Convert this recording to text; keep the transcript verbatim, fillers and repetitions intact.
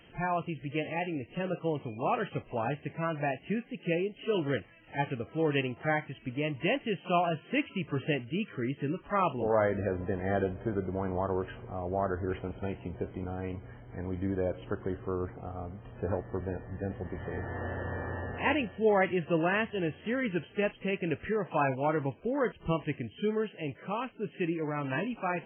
Policies began adding the chemical into water supplies to combat tooth decay in children. After the fluoridating practice began, dentists saw a sixty percent decrease in the problem. Fluoride has been added to the Des Moines Waterworks uh, water here since nineteen fifty-nine, and we do that strictly for uh, to help prevent dental decay. Adding fluoride is the last in a series of steps taken to purify water before it's pumped to consumers and costs the city around ninety-five